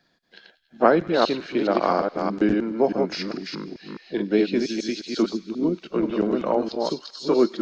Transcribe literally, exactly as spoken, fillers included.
Weibchen vieler Arten bilden Wochenstuben, in welche sie sich zur Geburt und Jungenaufzucht zurückziehen.